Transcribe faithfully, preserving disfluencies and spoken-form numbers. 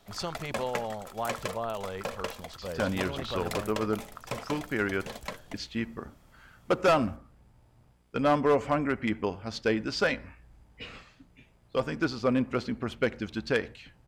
Some people like to violate personal space. ten years or so, but over the full period, it's cheaper. But then, the number of hungry people has stayed the same. So I think this is an interesting perspective to take.